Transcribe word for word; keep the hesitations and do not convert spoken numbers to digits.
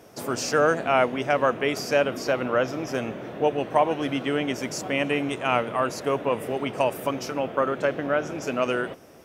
For sure. Uh, we have our base set of seven resins, and what we'll probably be doing is expanding uh, our scope of what we call functional prototyping resins and other